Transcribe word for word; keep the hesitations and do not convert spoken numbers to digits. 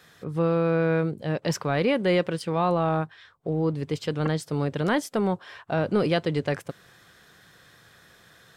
в Esquire, де я працювала у дві тисячі дванадцятому і дві тисячі тринадцятому. Ну, я тоді текстом